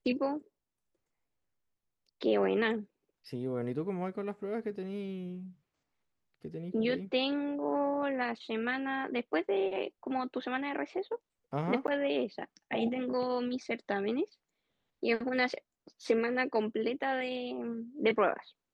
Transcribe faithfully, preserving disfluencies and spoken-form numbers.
Tipo, qué buena. Sí, bueno, ¿y tú cómo vas con las pruebas que tení, que tenéis por Yo ahí? tengo la semana, después de, como tu semana de receso, Ajá. después de esa, ahí tengo mis certámenes y es una se- semana completa de, de pruebas.